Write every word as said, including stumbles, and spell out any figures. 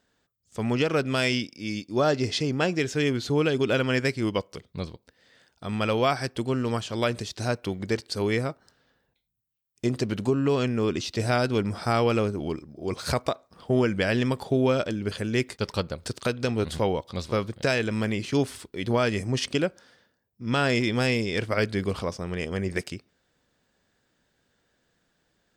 فمجرد ما يواجه شيء ما يقدر يسويه بسهولة يقول أنا ماني ذكي ويبطل. مزبوط. أما لو واحد تقول له ما شاء الله أنت اجتهدت وقدرت تسويها، أنت بتقول له إنه الاجتهاد والمحاولة والخطأ هو اللي بيعلمك، هو اللي بيخليك تتقدم تتقدم وتتفوق. فبالتالي لما يشوف يواجه مشكلة ما ي... ما يرفع يده يقول خلاص أنا ماني ذكي.